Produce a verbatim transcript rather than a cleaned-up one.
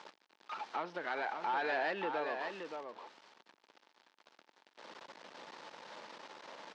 قصدك على على اقل درجه.